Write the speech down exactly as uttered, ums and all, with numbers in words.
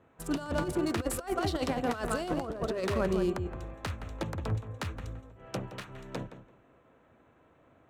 الان میتونید به سایت شرکت مزرعه مراجعه کنید.